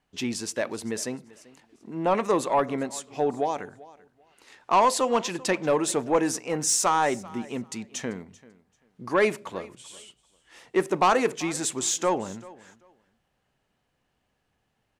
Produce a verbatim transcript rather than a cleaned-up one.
Jesus that was missing. None of those arguments hold water. I also want you to take notice of what is inside the empty tomb. Grave clothes. If the body of Jesus was stolen,